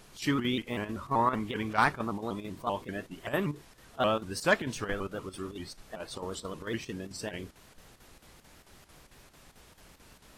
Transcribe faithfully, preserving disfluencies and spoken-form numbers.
Chewie and Han getting back on the Millennium Falcon at the end of the second trailer that was released at Star Wars Celebration and saying,